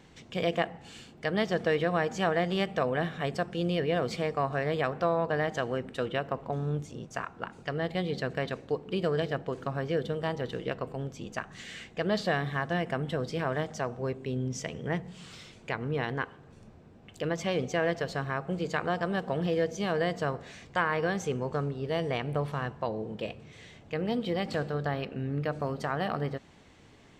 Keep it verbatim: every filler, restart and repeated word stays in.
吉一吉。咁咧就對咗位之後咧，呢一度咧喺側邊呢度一路車過去咧，有多嘅咧就會做咗一個公子閘啦。咁咧跟住就繼續撥呢度咧就撥過去，呢度中間就做咗一個公子閘。咁咧上下都係咁做之後咧，就會變成咧咁樣啦。咁啊車完之後咧就上下有公子閘啦。咁啊拱起咗之後咧就戴嗰陣時冇咁易咧舐到塊布嘅。咁跟住咧就到第五個步驟咧，我哋就